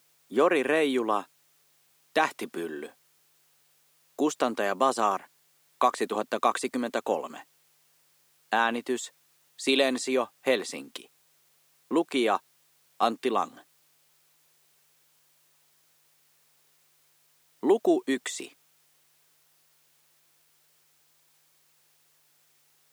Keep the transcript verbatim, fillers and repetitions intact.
Jori Reijula, Tähtipylly. Kustantaja Bazar, kaksituhattakaksikymmentäkolme. Äänitys Silensio, Helsinki. Lukija Antti Lang. Luku yksi.